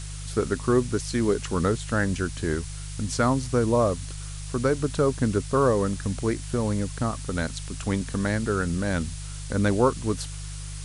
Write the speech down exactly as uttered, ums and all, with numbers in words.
so that the crew of the Sea Witch were no stranger to, and sounds they loved, for they betokened a thorough and complete feeling of confidence between commander and men, and they worked with